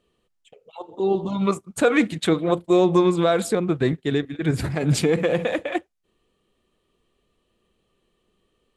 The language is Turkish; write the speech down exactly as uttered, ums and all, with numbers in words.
Mutlu olduğumuz, tabii ki çok mutlu olduğumuz versiyonda denk gelebiliriz bence.